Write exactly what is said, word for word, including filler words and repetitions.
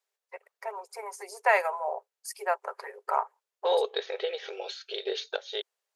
かにテニス自体がもう好きだったというか。そうですね、テニスも好きでしたし、